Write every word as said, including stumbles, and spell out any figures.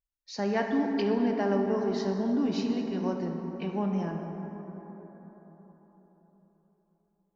Saiatu ehun eta laurogei segundu isilik egoten, egonean.